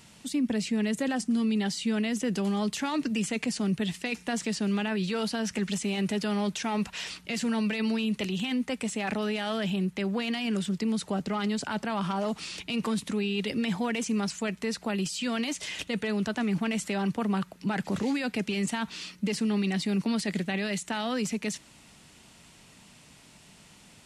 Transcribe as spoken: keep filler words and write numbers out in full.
Sus impresiones de las nominaciones de Donald Trump, dice que son perfectas, que son maravillosas, que el presidente Donald Trump es un hombre muy inteligente, que se ha rodeado de gente buena y en los últimos cuatro años ha trabajado en construir mejores y más fuertes coaliciones. Le pregunta también Juan Esteban por Mar- Marco Rubio, qué piensa de su nominación como secretario de Estado. Dice que es